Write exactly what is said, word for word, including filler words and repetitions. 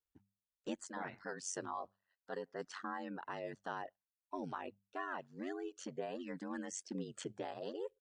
It's not right. personal, but at the time I thought, oh my God, really? Today? You're doing this to me today?